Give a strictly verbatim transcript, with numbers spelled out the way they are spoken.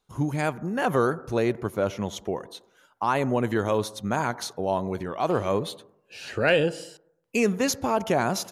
who have never played professional sports. I am one of your hosts, Max, along with your other host, Shreyas. In this podcast,